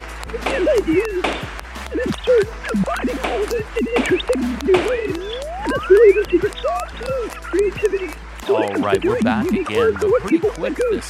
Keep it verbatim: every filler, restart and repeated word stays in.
This idea is turns combining all this in interesting new ways. That's really the secret sauce of creativity. So Alright, we're back again, but pretty quick this